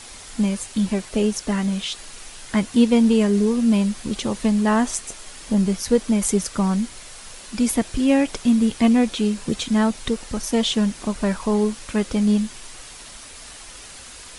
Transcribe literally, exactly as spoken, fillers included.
in her face vanished, and even the allurement which often lasts when the sweetness is gone, disappeared in the energy which now took possession of her whole threatening.